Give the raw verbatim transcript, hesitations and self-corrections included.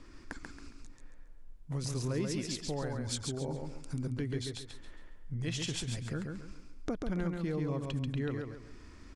was the laziest boy in the school and the biggest mischief maker, but Pinocchio loved him dearly.